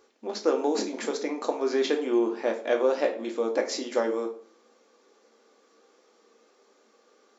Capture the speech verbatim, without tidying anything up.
What's the most interesting conversation you have ever had with a taxi driver?